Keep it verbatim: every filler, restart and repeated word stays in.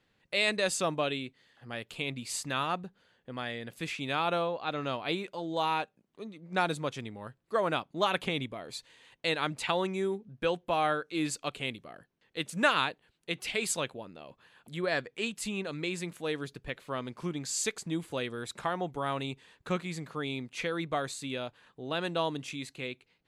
And as somebody, am I a candy snob? Am I an aficionado? I don't know. I eat a lot, not as much anymore. Growing up, a lot of candy bars. And I'm telling you, Built Bar is a candy bar. It's not. It tastes like one, though. You have eighteen amazing flavors to pick from, including six new flavors: caramel brownie, cookies and cream, cherry barcia, lemon almond cheesecake,